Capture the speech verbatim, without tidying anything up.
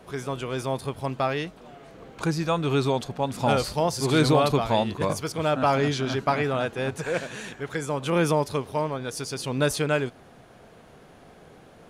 Président du réseau Entreprendre Paris. Président du réseau Entreprendre France. Euh, France, réseau Entreprendre, quoi. C'est parce qu'on est à Paris, j'ai Paris dans la tête. Mais président du réseau Entreprendre, une association nationale.